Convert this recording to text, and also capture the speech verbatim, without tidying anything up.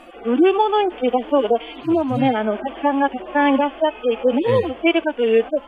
売る物市だそうで、今もね、あの、お客さんがたくさんいらっしゃっていて、何を売っているかというと、